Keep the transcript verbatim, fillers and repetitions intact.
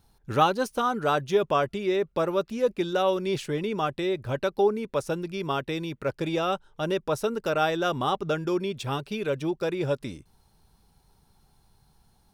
રાજસ્થાન રાજ્ય પાર્ટીએ પર્વતીય કિલ્લાઓની શ્રેણી માટે ઘટકોની પસંદગી માટેની પ્રક્રિયા અને પસંદ કરાયેલા માપદંડોની ઝાંખી રજૂ કરી હતી.